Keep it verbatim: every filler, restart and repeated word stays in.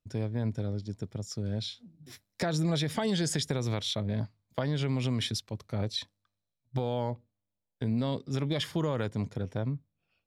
To ja wiem teraz, gdzie ty pracujesz. W każdym razie fajnie, że jesteś teraz w Warszawie. Fajnie, że możemy się spotkać, bo no, zrobiłaś furorę tym kretem.